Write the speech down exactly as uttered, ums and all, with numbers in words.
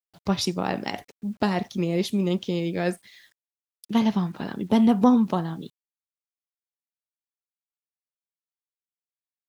pasival, mert bárkinél és mindenkinél igaz, vele van valami, benne van valami.